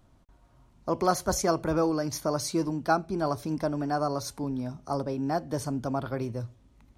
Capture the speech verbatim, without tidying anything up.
El Pla Especial preveu la instal·lació d'un càmping a la finca anomenada l'Espunya, al veïnat de Santa Margarida.